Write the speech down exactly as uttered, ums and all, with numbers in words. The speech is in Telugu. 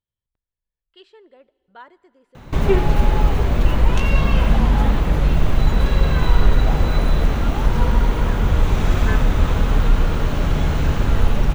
కిషన్గఢ్ భారతదేశం